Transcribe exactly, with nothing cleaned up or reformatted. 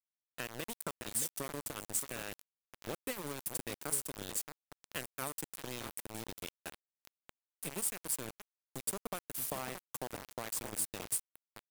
and many companies struggle to understand what they're worth to their customers and how to clearly communicate that. In this episode, we talk about the five common pricing mistakes